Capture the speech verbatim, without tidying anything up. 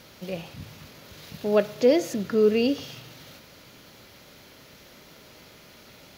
Okay. What is Guri?